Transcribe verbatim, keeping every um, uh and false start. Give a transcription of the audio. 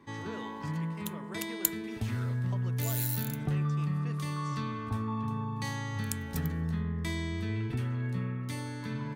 Drills became a regular feature of public life in the nineteen fifties.